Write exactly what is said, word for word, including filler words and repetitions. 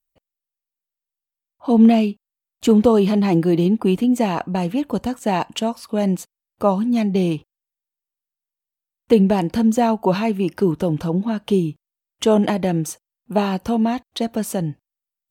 Hôm nay, chúng tôi hân hạnh gửi đến quý thính giả bài viết của tác giả George Wells có nhan đề Tình bạn thâm giao của hai vị cựu Tổng thống Hoa Kỳ, John Adams và Thomas Jefferson.